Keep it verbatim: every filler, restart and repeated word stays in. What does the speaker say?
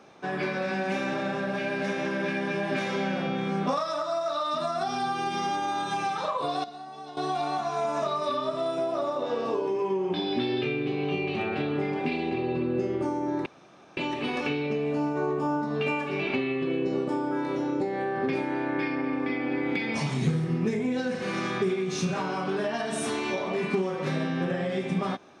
És rám lesz, amikor nem rejt már.